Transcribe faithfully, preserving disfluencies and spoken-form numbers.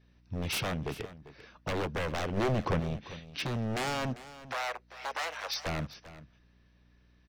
نشان بده. آیا باور نمی کنی که من در پدر هستم